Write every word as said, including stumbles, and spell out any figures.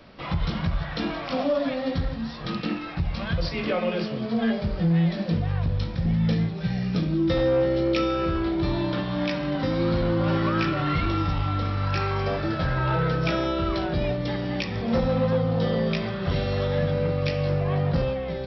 Let's see if y'all know this one.